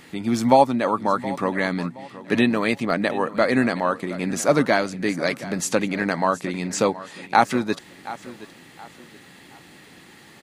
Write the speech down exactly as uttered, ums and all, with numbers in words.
He was involved in a network marketing program, and but didn't know anything about network about internet marketing. And this other guy was big, like, had been studying internet marketing. And so after the